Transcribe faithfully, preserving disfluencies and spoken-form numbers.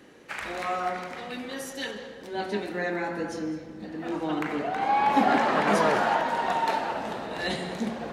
Um, we missed him. We left him in Grand Rapids and had to move on. But